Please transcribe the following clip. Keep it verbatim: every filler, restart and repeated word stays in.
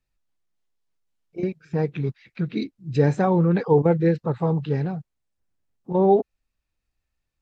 Exactly exactly. क्योंकि जैसा उन्होंने ओवर डेज परफॉर्म किया है ना, वो